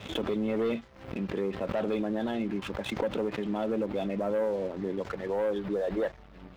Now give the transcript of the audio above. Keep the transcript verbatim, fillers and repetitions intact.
eso que nieve entre esta tarde y mañana incluso casi cuatro veces más de lo que ha nevado, de lo que nevó el día de ayer.